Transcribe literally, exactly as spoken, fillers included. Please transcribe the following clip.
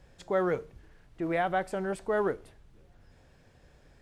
square root. Do we have x under square root?